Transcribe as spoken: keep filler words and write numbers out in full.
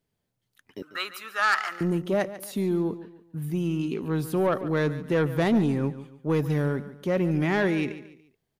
They do that, and they get to the resort where their venue, where they're getting married,